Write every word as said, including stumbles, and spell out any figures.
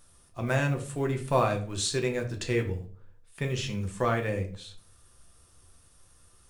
A man of forty-five was sitting at the table, finishing the fried eggs.